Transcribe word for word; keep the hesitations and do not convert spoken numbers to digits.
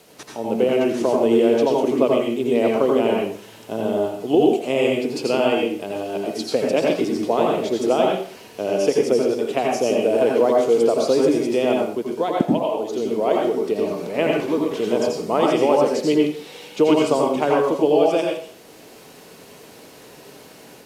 on the boundary from the uh, Geelong Footy Club in, in our pre-game uh, look, and today uh, it's fantastic. He's playing actually today. Uh, second season at the Cats, and uh, had a great first up season. He's down with a great pot. He's doing great work down on the boundary. Look at him, that's amazing. Isaac Smith joins us on K-Rock Football. Isaac,